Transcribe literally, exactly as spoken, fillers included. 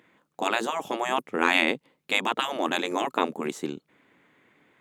কলেজৰ সময়ত ৰায়ে কেইবাটাও মডেলিঙৰ কাম কৰিছিল।